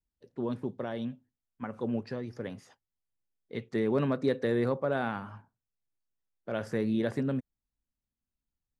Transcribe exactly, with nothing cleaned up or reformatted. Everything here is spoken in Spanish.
estuvo en su prime, marcó mucha diferencia. Este, bueno, Matías, te dejo para, para seguir haciendo